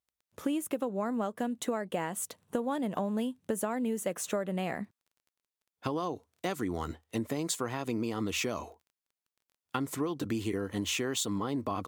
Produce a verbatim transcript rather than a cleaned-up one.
Please give a warm welcome to our guest, the one and only Bizarre News Extraordinaire. Hello, everyone, and thanks for having me on the show. I'm thrilled to be here and share some mind-boggling